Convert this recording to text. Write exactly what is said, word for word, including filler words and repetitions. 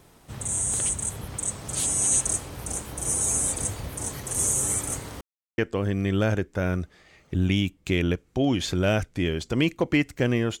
Tietoihin niin lähdetään liikkeelle puislähtiöistä. Mikko Pitkänen, jos